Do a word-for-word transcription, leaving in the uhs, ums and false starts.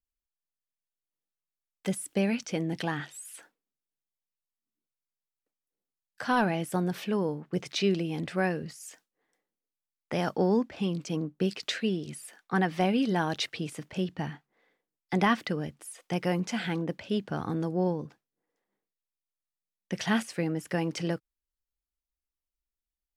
The Spirit in the Glass. Cara is on the floor with Julie and Rose. They are all painting big trees on a very large piece of paper, and afterwards they're going to hang the paper on the wall. The classroom is going to look